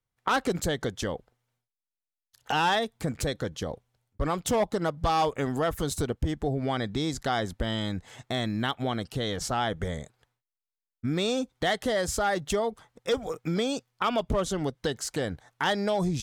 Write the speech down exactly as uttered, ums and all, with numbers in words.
I can take a joke. I can take a joke. But I'm talking about in reference to the people who wanted these guys banned and not wanted K S I banned. Me, that K S I joke, it me, I'm a person with thick skin. I know he's